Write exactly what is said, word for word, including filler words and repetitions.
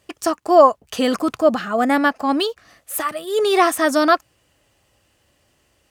रोचकको खेलकुदको भावनामा कमी साह्रै निराशाजनक